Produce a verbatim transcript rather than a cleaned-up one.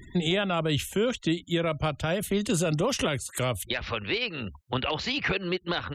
Ehren, aber ich fürchte, Ihrer Partei fehlt es an Durchschlagskraft. Ja, von wegen. Und auch Sie können mitmachen.